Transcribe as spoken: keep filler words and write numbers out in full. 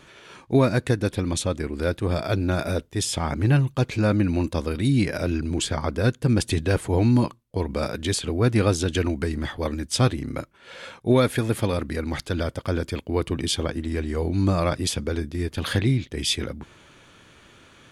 وأكدت المصادر ذاتها أن تسعة من القتلى من منتظري المساعدات تم استهدافهم قرب جسر وادي غزة جنوبي محور نتساريم. وفي الضفة الغربية المحتلة اعتقلت القوات الإسرائيلية اليوم رئيس بلدية الخليل تيسير أبو